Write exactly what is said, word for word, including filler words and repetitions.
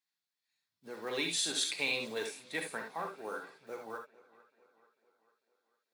The releases came with different artwork, but were